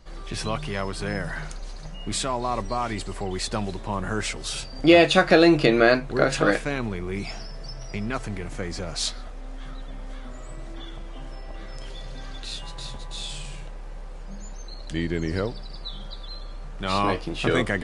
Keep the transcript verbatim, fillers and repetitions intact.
Just lucky I was there. We saw a lot of bodies before we stumbled upon Hershel's. Yeah, chuck a link in, man. We're Go a tough family, Lee. Ain't nothing gonna faze us. Need any help? No, sure. I think I